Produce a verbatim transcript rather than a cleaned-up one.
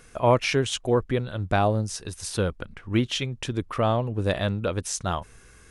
Archer, Scorpion, and Balance is the serpent, reaching to the crown with the end of its snout.